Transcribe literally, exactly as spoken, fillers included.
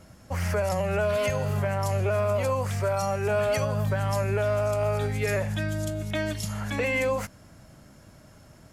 Found love, you found love, you found love, you found love, yeah. You